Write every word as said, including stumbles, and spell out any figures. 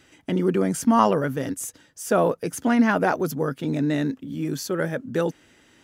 and you were doing smaller events. So explain how that was working, and then you sort of have built